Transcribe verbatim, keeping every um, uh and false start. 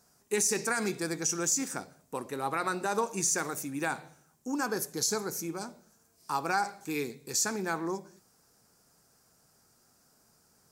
ese trámite de que se lo exija, porque lo habrá mandado y se recibirá. Una vez que se reciba, habrá que examinarlo